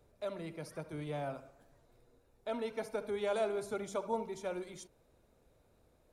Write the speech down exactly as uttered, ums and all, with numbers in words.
Emlékeztető jel. Emlékeztető jel először is a gondviselő Isten.